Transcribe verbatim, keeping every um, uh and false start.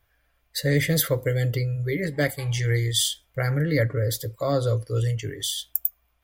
Suggestions for preventing various back injuries primarily address the cause of those injuries.